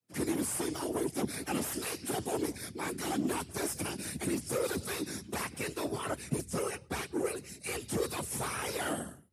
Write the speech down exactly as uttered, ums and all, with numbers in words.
I couldn't even see my way from, and a snake jumped on me. My God, not this time. And he threw the thing back in the water. He threw it back really into the fire.